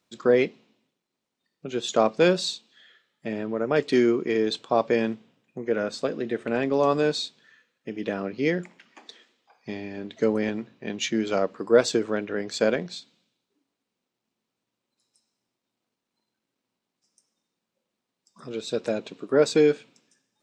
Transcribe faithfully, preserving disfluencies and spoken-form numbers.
is great. I'll just stop this, and what I might do is pop in, we'll get a slightly different angle on this, maybe down here, and go in and choose our progressive rendering settings. I'll just set that to progressive,